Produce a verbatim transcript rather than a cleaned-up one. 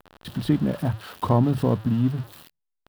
Fleksibiliteten er kommet for at blive.